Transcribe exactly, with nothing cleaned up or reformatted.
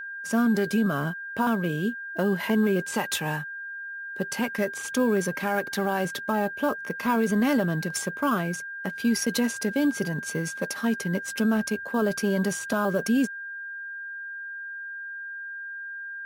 Alexandre Dumas, Paris, O. Henry et cetera. Patekat's stories are characterized by a plot that carries an element of surprise, a few suggestive incidences that heighten its dramatic quality and a style that eases